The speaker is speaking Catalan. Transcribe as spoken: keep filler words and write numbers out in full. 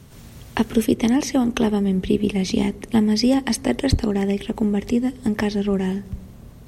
Aprofitant el seu enclavament privilegiat, la masia ha estat restaurada i reconvertida en casa rural.